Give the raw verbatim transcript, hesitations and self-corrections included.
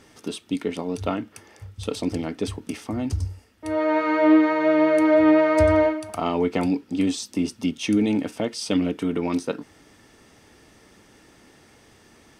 the speakers all the time. So something like this would be fine. Uh, we can use these detuning effects similar to the ones that